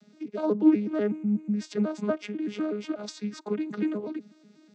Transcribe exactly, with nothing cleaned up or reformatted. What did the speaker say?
Alebo iné, vy ste naznačili, že, že asi skôr inklinovali